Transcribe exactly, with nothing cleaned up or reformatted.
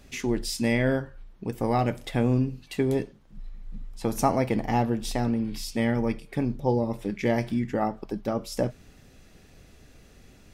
short snare with a lot of tone to it. So it's not like an average sounding snare, like you couldn't pull off a Jack U drop with a dubstep.